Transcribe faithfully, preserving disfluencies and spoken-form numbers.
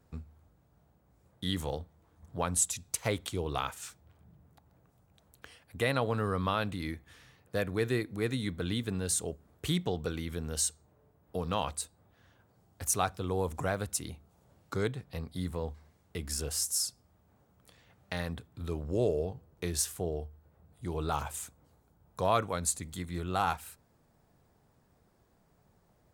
evil wants to take your life. Again, I want to remind you that whether whether you believe in this or people believe in this or not, it's like the law of gravity. Good and evil exists. And the war is for your life. God wants to give you life